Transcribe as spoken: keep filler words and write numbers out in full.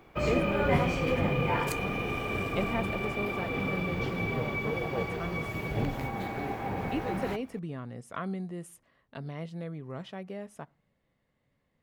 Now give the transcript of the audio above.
In past episodes, I even mentioned what time is even today, to be honest. I'm in this imaginary rush, I guess. I